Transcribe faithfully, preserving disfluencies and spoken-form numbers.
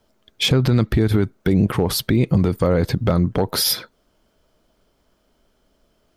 Sheldon appeared with Bing Crosby on the variety band Box.